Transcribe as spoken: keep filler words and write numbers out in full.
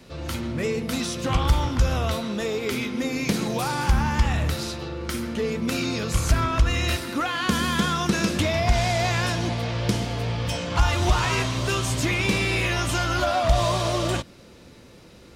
Made me stronger, made me wise, gave me a solid ground again. I wiped those tears alone.